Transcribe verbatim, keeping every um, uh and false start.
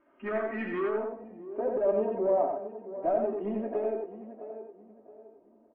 qui ont eu lieu ces derniers mois dans l'église de